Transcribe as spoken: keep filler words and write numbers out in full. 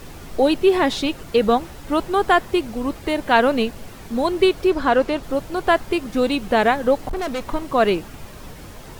ঐতিহাসিক এবং প্রত্নতাত্ত্বিক গুরুত্বের কারণে মন্দিরটি ভারতের প্রত্নতাত্ত্বিক জরিপ দ্বারা রক্ষণাবেক্ষণ করে।